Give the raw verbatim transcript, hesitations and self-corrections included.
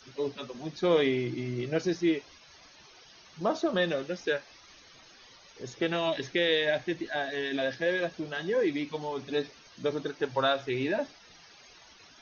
me está gustando mucho y, y no sé si... Más o menos, no sé. Es que no, es que hace, eh, la dejé de ver hace un año y vi como tres, dos o tres temporadas seguidas.